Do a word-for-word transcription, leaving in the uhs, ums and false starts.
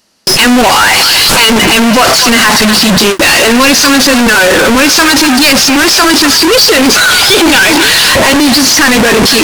and why, and, and what's going to happen if you do that, and what if someone said no, and what if someone said yes, and what if someone said listen, you know, and you just kind of got to keep